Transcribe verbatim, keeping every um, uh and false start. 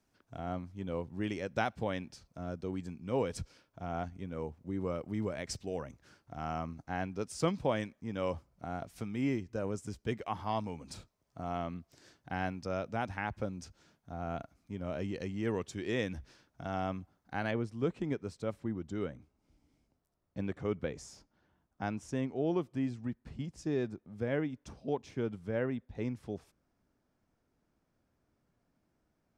Um, you know, really at that point, uh, though we didn't know it, uh, you know, we were we were exploring. Um, and at some point, you know, uh, for me, there was this big aha moment. Um, and uh, that happened, uh, you know, a, a year or two in. Um, and I was looking at the stuff we were doing in the code base and seeing all of these repeated, very tortured, very painful